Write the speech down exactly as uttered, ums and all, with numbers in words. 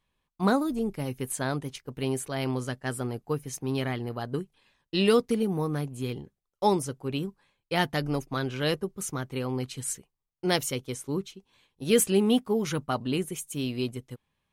Молоденькая официанточка принесла ему заказанный кофе с минеральной водой, лед и лимон отдельно. Он закурил и, отогнув манжету, посмотрел на часы. На всякий случай, если Мика уже поблизости и видит его.